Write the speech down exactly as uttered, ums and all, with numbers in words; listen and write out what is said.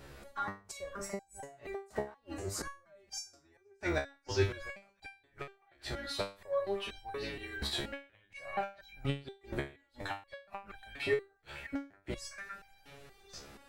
thing that Apple did was they updated iTunes software, which is what you use to manage uh, music, videos, and content on the computer.